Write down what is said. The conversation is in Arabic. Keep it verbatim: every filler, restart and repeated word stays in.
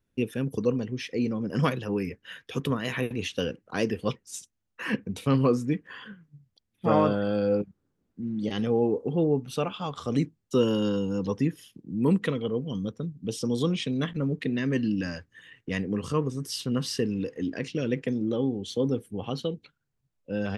فاهم، خضار ملهوش اي نوع من انواع الهويه، تحطه مع اي حاجه يشتغل عادي خالص. انت فاهم قصدي؟ ف اه. يعني هو هو بصراحه خليط آه، لطيف، ممكن اجربه عامه، بس ما اظنش ان احنا ممكن نعمل آه، يعني ملوخيه وبطاطس في نفس ال- الاكله، لكن لو صادف وحصل آه،